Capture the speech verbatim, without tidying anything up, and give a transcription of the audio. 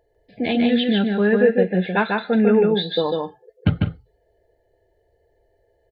In englischen Erfolge bei der Schlacht von Lowestoft.